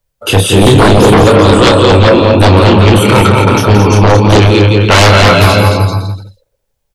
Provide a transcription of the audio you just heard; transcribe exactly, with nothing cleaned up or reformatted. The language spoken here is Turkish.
Kesinlikle ortada bazı zaman zaman bir